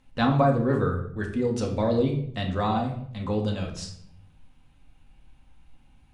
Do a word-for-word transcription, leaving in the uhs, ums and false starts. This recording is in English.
Down by the river were fields of barley and rye and golden oats.